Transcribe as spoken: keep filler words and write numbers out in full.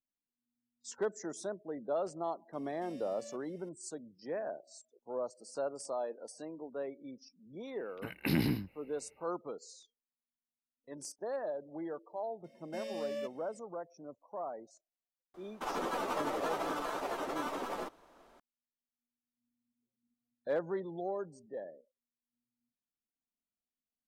Scripture simply does not command us or even suggest for us to set aside a single day each year for this purpose. Instead, we are called to commemorate the resurrection of Christ each and every week. Every Lord's Day,